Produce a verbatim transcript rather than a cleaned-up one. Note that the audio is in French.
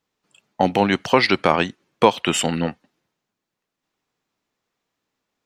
En banlieue proche de Paris, porte son nom.